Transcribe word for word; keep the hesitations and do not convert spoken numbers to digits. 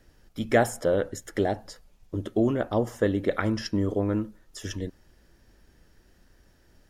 Die Gaster ist glatt und ohne auffällige Einschnürungen zwischen den